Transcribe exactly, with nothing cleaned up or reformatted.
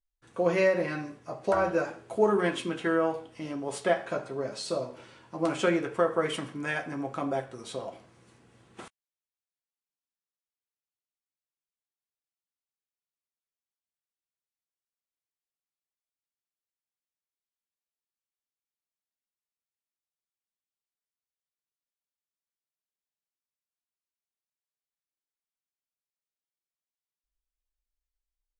go ahead and apply the quarter inch material and we'll stack cut the rest. So I'm going to show you the preparation from that and then we'll come back to the saw.